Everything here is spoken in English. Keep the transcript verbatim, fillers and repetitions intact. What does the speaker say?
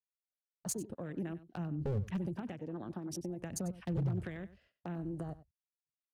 asleep or, you know, um, haven't been contacted in a long time or something like that. So I, I laid down a prayer um, that